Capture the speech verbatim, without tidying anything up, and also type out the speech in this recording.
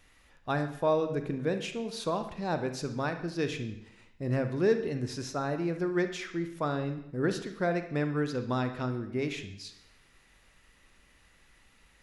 I have followed the conventional soft habits of my position and have lived in the society of the rich, refined, aristocratic members of my congregations.